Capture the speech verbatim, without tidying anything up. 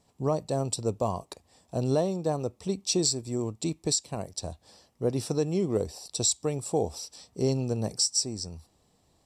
right down to the bark, and laying down the pleaches of your deepest character, ready for the new growth to spring forth in the next season.